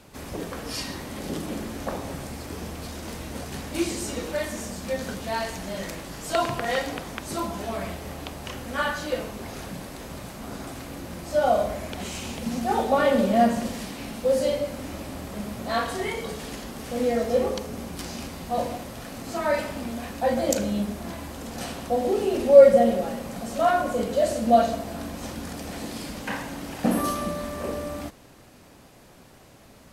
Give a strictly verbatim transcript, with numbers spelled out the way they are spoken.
You should see the princess's Christmas Jackson dinner. So prim, so boring. Not you. So, if you don't mind me asking, was it an accident when you were little? Oh, sorry, I didn't mean. Well, who needs words anyway? A smile can say just as much sometimes.